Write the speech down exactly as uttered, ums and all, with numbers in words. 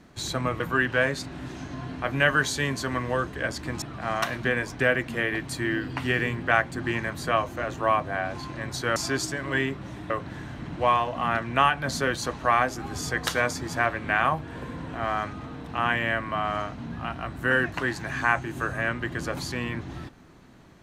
Some of every based. I've never seen someone work as cons uh, and been as dedicated to getting back to being himself as Rob has. And so consistently, so while I'm not necessarily surprised at the success he's having now, um, I am uh, I'm very pleased and happy for him because I've seen